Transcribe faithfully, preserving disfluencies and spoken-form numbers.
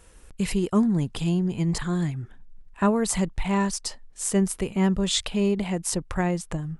If he only came in time. Hours had passed since the ambuscade had surprised them.